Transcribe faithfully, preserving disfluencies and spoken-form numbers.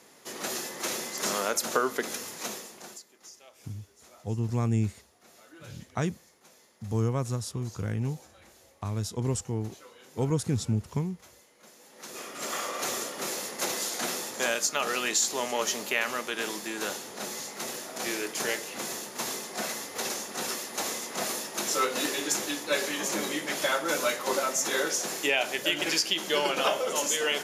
Oh, that's perfect. Odhodlaných aj bojovať za svoju krajinu, ale s obrovskou, obrovským smutkom. Yeah, it's not really a slow motion camera, but it'll do the do the trick. So you, you just you, like, you just gonna leave the camera and like go downstairs? Yeah, if you can just keep going, I'll, I'll be right back.